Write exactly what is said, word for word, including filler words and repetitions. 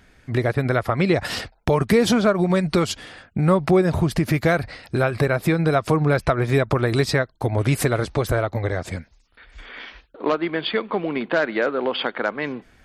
implicación de la familia. ¿Por qué esos argumentos no pueden justificar la alteración de la fórmula establecida por la Iglesia, como dice la respuesta de la Congregación? La dimensión comunitaria de los sacramentos